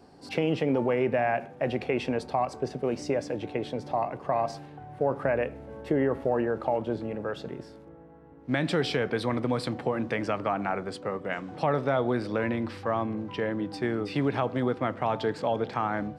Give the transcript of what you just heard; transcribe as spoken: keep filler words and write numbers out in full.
changing the way that education is taught, specifically C S education is taught across four-credit, two-year, four-year colleges and universities. Mentorship is one of the most important things I've gotten out of this program. Part of that was learning from Jeremy too. He would help me with my projects all the time.